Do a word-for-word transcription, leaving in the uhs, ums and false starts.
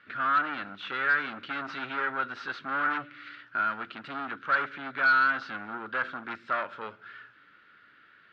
Connie and Sherry and Kenzie here with us this morning. Uh, we continue to pray for you guys, and we will definitely be thoughtful